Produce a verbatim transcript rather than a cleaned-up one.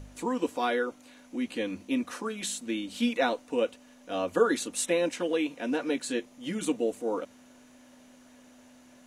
through the fire, we can increase the heat output uh, very substantially, and that makes it usable for